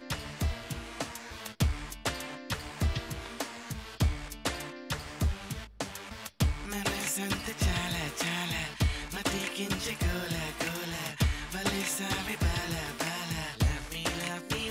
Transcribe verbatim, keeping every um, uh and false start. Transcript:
Santi chala chala, mati kinche gola gola, vale sabe bala bala. Love me, love me.